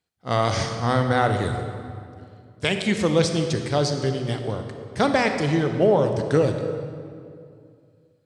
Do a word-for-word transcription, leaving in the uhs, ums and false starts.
Uh, I'm out of here. Thank you for listening to Cousin Vinny Network. Come back to hear more of the good.